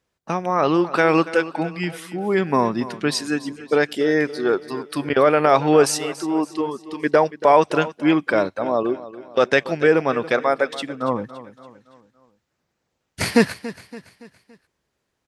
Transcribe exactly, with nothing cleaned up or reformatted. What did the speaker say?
Tá maluco, o cara luta Kung Fu, irmão. E tu precisa de mim pra quê? Tu, tu, tu me olha na rua assim, tu, tu, tu me dá um pau tranquilo, cara. Tá maluco? Tô até com medo, mano. Não quero mais andar contigo, não, velho.